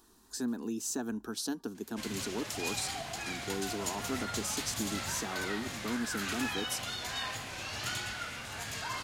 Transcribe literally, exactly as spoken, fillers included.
Approximately seven percent of the company's workforce. Employees were offered up to sixty weeks salary, bonus, and benefits.